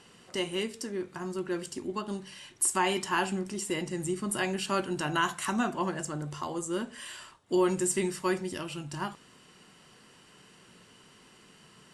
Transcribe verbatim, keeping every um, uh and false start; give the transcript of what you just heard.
der Hälfte, wir haben so, glaube ich, die oberen zwei Etagen wirklich sehr intensiv uns angeschaut und danach kann man, braucht man erstmal eine Pause und deswegen freue ich mich auch schon darauf.